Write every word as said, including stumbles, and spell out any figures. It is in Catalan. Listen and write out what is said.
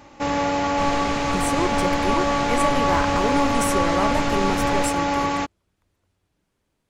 El seu objectiu és arribar a una audició de l'obra que el mostri el sentit.